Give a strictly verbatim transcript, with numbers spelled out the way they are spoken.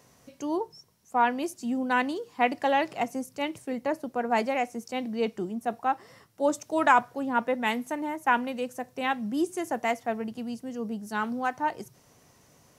To फार्मिस्ट, यूनानी, head clerk, assistant, filter supervisor, assistant grade two, इन सबका post code आपको यहाँ पे मेंशन है। सामने देख सकते हैं आप बीस से सत्ताईस फरवरी के बीच में जो भी एग्ज़ाम हुआ था इस